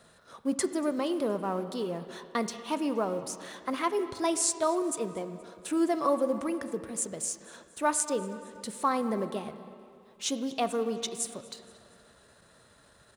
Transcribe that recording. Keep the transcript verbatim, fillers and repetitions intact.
We took the remainder of our gear and heavy ropes, and having placed stones in them, threw them over the brink of the precipice, thrusting to find them again, should we ever reach its foot.